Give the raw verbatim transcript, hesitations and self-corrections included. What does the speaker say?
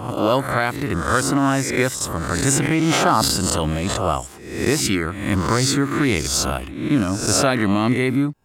well-crafted and personalized gifts from participating shops until May twelfth. This year, embrace your creative side. You know, the side your mom gave you.